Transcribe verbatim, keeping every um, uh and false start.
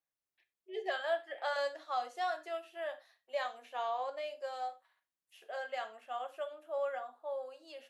是想要吃呃，好像就是两勺那个是呃，两勺生抽，然后一